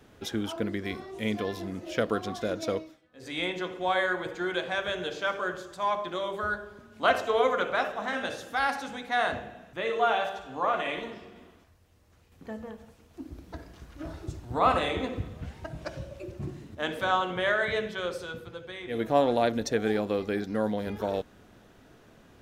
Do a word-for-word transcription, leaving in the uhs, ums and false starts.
who's going to be the angels and shepherds instead. So as the angel choir withdrew to heaven, the shepherds talked it over. Let's go over to Bethlehem as fast as we can. They left running. running. And found Mary and Joseph and the baby. Yeah, we call it a live nativity, although they normally involve